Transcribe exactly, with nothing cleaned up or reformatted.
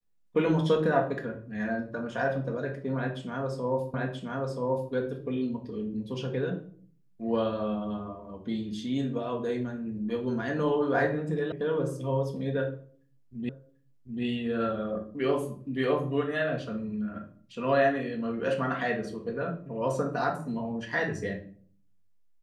كل الماتشات كده على فكرة، يعني انت مش عارف، انت بقالك كتير ما لعبتش معاه، بس هو ما لعبتش معاه بس هو بجد في كل المط- المطوشة كده، وبيشيل بقى ودايما بيفضل، مع انه هو بيبقى عايز ينزل يلعب كده، بس هو اسمه ايه ده، بي آه، بيقف بيقف جون يعني، عشان عشان هو يعني ما بيبقاش معانا حارس وكده، هو اصلا انت عارف ان هو مش حارس يعني.